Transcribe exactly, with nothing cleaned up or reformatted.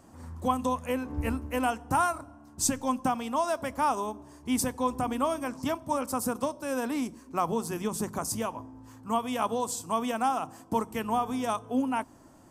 Cuando el, el, el altar se contaminó de pecado y se contaminó en el tiempo del sacerdote de Elí, la voz de Dios escaseaba. No había voz, no había nada, porque no había una